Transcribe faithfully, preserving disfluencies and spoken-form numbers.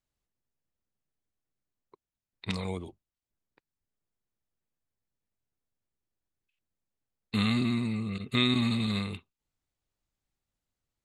なるほど。うーん、うーん。